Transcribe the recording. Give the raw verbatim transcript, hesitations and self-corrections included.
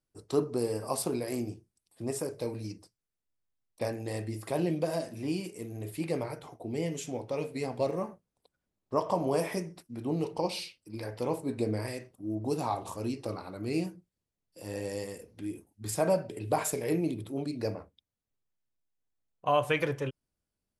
طب قصر العيني في نساء التوليد. كان بيتكلم بقى ليه ان في جامعات حكوميه مش معترف بيها بره. رقم واحد بدون نقاش الاعتراف بالجامعات ووجودها على الخريطه العالميه، آه، ب- بسبب البحث العلمي اللي بتقوم بيه الجامعه. اه، فكره